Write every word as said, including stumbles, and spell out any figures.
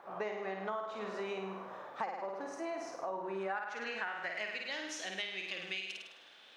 then we're not using hypothesis, or we actually have the evidence, and then we can make